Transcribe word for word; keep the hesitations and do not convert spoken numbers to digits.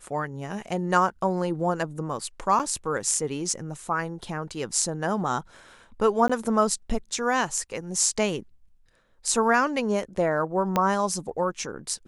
California, and not only one of the most prosperous cities in the fine county of Sonoma, but one of the most picturesque in the state. Surrounding it there were miles of orchards,